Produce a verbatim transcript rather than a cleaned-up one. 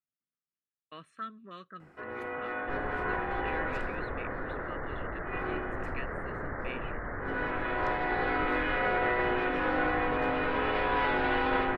While some welcomed this progress, several area newspapers published opinions against this invasion.